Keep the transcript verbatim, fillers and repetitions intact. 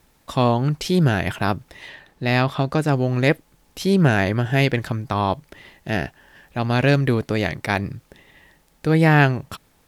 ของที่หมายครับแล้วเขาก็จะวงเล็บที่หมายมาให้เป็นคำตอบอ่ะเรามาเริ่มดูตัวอย่างกันตัวอย่าง